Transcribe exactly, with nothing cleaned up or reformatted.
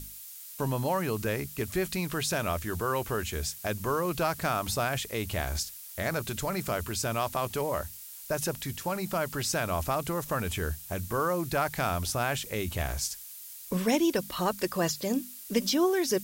For Memorial Day, get fifteen percent off your Burrow purchase at burrow.com slash ACAST and up to twenty-five percent off outdoor. That's up to twenty-five percent off outdoor furniture at burrow.com slash ACAST. Ready to pop the question? The jewelers at